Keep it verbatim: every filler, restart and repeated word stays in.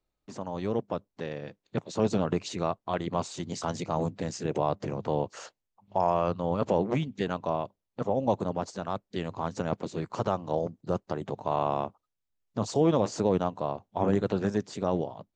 そのヨーロッパって、やっぱそれぞれの歴史がありますし、に、さんじかん運転すればっていうのと、あの、やっぱウィーンってなんか、やっぱ音楽の街だなっていうのを感じたのは、やっぱそういう花壇が多だったりとか、なんかそういうのがすごいなんか、アメリカと全然違うわっ